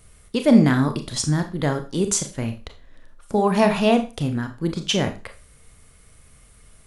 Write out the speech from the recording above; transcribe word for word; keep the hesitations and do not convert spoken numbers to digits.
Even now it was not without its effect, for her head came up with a jerk.